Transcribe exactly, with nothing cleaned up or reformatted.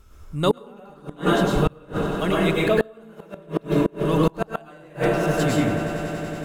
नऊ आणि एकावन्न